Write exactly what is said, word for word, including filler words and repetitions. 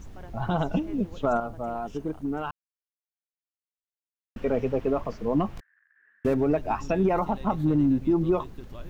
ففكره ان انا كده كده كده خسرانه زي بقول لك احسن لي اروح اسحب من اليوتيوب دي